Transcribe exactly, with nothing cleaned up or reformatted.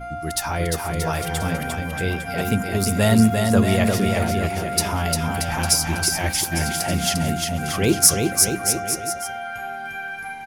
retire, retire from life touring. It, I think it was then, then that we actually had the time, capacity to actually intentionally create, create, create, create.